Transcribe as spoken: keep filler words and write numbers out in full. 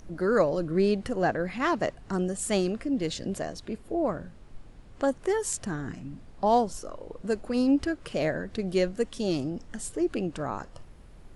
girl agreed to let her have it on the same conditions as before. But this time also the queen took care to give the king a sleeping draught.